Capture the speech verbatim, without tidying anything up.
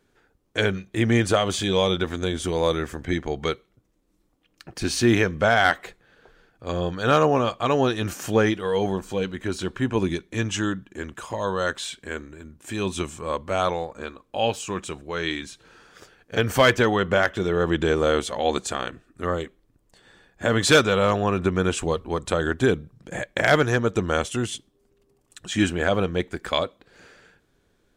And he means obviously a lot of different things to a lot of different people, but to see him back, um, and I don't want to I don't want to inflate or overinflate, because there are people that get injured in car wrecks and in fields of uh, battle in all sorts of ways and fight their way back to their everyday lives all the time, right? Having said that, I don't want to diminish what, what Tiger did. H- having him at the Masters, excuse me, having him make the cut,